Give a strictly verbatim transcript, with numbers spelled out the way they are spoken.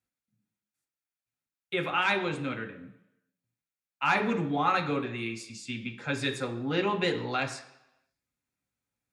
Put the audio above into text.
if I was Notre Dame, I would want to go to the A C C because it's a little bit less